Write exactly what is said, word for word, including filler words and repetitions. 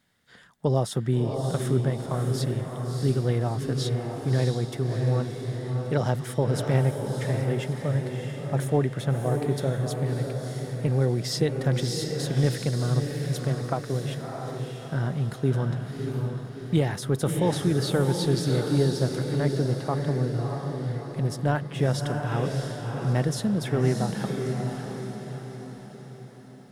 We'll also be a food bank pharmacy, legal aid office, United Way two one one. It'll have a full Hispanic translation clinic. About forty percent of our kids are Hispanic, and where we sit touches a significant amount of the Hispanic population uh, in Cleveland. Yeah, so it's a full suite of services. The idea is that they're connected, they talk to one another, and it's not just about medicine, it's really about health.